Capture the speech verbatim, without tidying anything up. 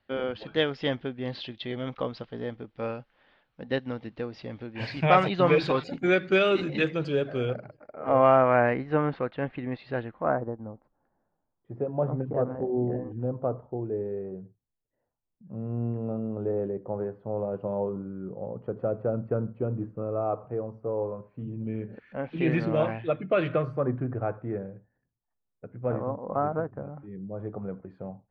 Euh, c'était aussi un peu bien structuré, même comme ça faisait un peu peur. Mais Death Note était aussi un peu bien. Ils, Ah, parlent- ça ils ont même faisait, ça sorti. faisait peur, ils- Death Note faisait peur. Ouais, ouais, ils ont même sorti un film sur ça, je crois, à Death Note. Tu sais, moi, je Donc, n'aime il y pas avait, il y trop, avait- je n'aime pas trop les, hmm, les, les conversions là, genre, euh, on- tu as, tu as, tu as, tu as- tu as un dessin là, après on sort un film. un Je film, dis souvent, ouais. la plupart du temps, ce sont des trucs ratés, hein. La plupart Ah du temps, bon, ce sont des ouais, trucs d'accord. ratés. Moi, j'ai comme l'impression.